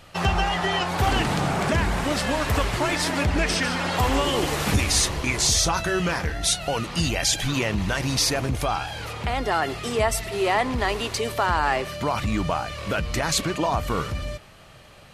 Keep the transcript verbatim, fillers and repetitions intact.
That was worth the price of admission alone. This is Soccer Matters on E S P N ninety-seven point five. And on E S P N ninety-two point five. Brought to you by the Daspit Law Firm.